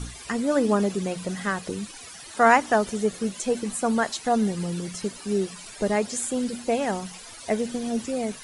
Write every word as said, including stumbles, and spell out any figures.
I really wanted to make them happy, for I felt as if we'd taken so much from them when we took you, but I just seemed to fail, everything I did.